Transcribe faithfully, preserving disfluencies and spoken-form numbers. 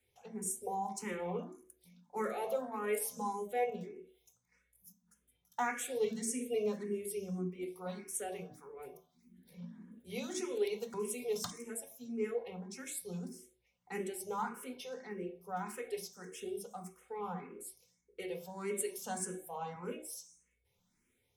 in a small town or otherwise small venue. Actually, this evening at the museum would be a great setting for one. Usually, the Cozy Mystery has a female amateur sleuth and does not feature any graphic descriptions of crimes. It avoids excessive violence